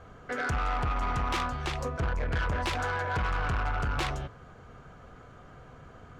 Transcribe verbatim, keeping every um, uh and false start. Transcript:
Otra que me abrazara.